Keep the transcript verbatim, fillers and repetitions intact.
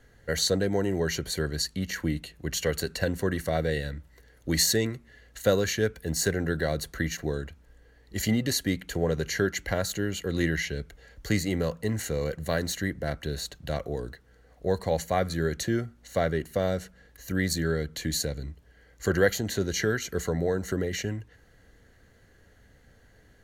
Our Sunday morning worship service each week, which starts at ten forty-five a.m., we sing, fellowship, and sit under God's preached word. If you need to speak to one of the church pastors or leadership, please email info at vine street baptist dot org or call five oh two, five eight five, three oh two seven. For directions to the church or for more information,